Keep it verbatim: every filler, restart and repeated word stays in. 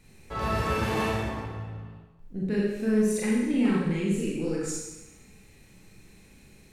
But first, Anthony Albanese will explain